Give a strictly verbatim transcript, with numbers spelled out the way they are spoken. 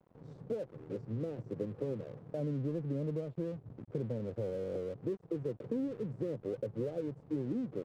Split this massive inferno. I mean, if you look at the underbrush here, could have been this whole area. This is a clear example of why it's illegal